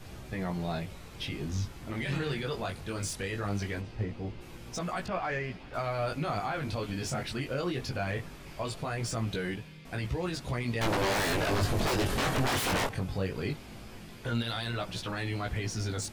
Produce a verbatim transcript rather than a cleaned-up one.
thing I'm like, cheers. And I'm getting really good at like doing speed runs against people. Some I told I uh no, I haven't told you this actually. Earlier today, I was playing some dude, and he brought his queen down and I was completely completely. And then I ended up just arranging my pieces in a